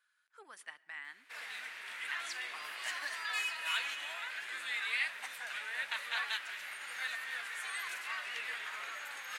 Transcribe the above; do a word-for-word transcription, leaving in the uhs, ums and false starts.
Who was that man?